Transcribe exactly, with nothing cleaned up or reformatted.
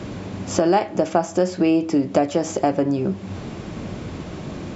Select the fastest way to Duchess Avenue.